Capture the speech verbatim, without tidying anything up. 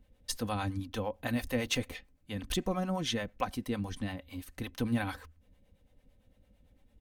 investování do NFTček. Jen připomenu, že platit je možné i v kryptoměnách.